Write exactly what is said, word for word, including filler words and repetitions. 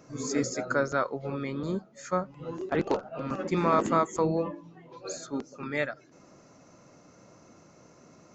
usesekaza ubumenyi f ariko umutima w abapfapfa wo si uko umera